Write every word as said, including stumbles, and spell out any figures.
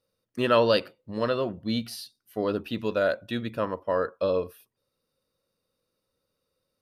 you know, like, one of the weeks for the people that do become a part of